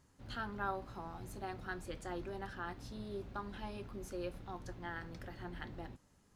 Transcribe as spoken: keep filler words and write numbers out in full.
ทางเราขอแสดงความเสียใจด้วยนะคะที่ต้องให้คุณเซฟออกจากงานกระทันหันแบบ